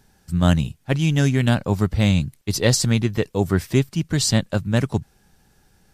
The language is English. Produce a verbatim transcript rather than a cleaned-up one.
money. How do you know you're not overpaying? It's estimated that over fifty percent of medical